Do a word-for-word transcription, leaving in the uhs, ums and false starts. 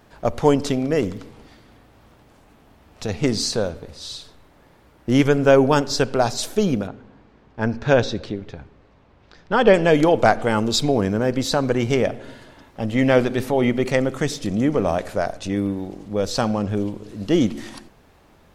appointing me to his service, even though once a blasphemer and persecutor. Now, I don't know your background this morning. There may be somebody here, and you know that before you became a Christian, you were like that. You were someone who, indeed,